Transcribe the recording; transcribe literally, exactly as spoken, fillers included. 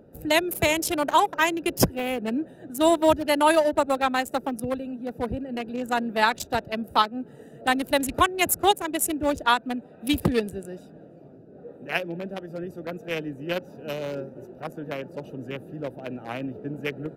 Flemmfähnchen und auch einige Tränen. So wurde der neue Oberbürgermeister von Solingen hier vorhin in der Gläsernen Werkstatt empfangen. Daniel Flemm, Sie konnten jetzt kurz ein bisschen durchatmen. Wie fühlen Sie sich? Ja, im Moment habe ich es noch nicht so ganz realisiert. Es prasselt ja jetzt doch schon sehr viel auf einen ein. Ich bin sehr glücklich.